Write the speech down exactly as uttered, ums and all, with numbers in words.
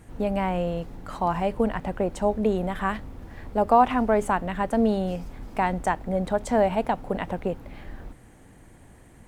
ยังไงขอให้คุณอัธกฤษโชคดีนะคะแล้วก็ทางบริษัทนะคะจะมีการจัดเงินชดเชยให้กับคุณอัธกฤษ